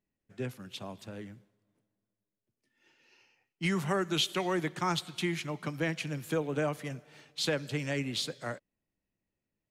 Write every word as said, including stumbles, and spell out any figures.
difference, I'll tell you. You've heard the story of the Constitutional Convention in Philadelphia in seventeen eighty, or